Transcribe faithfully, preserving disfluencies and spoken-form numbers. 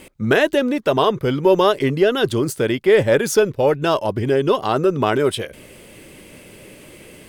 મેં તેમની તમામ ફિલ્મોમાં ઇન્ડિયાના જોન્સ તરીકે હેરિસન ફોર્ડના અભિનયનો આનંદ માણ્યો છે.